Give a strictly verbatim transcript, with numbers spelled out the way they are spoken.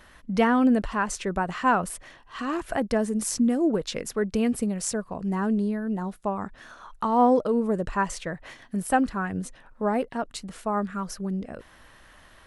Down in the pasture by the house, half a dozen snow witches were dancing in a circle, now near, now far, all over the pasture, and sometimes right up to the farmhouse window.